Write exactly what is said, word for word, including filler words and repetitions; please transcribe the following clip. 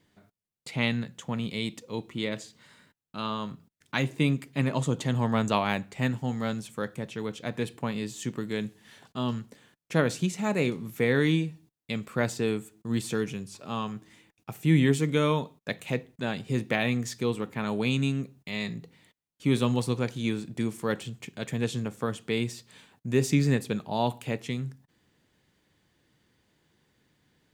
ten, twenty-eight O P S. Um, I think, and also ten home runs, I'll add ten home runs for a catcher, which at this point is super good. Um, Travis, he's had a very impressive resurgence. Um, a few years ago, the catch, uh, his batting skills were kind of waning, and he was almost looked like he was due for a, tr- a transition to first base. This season, it's been all catching.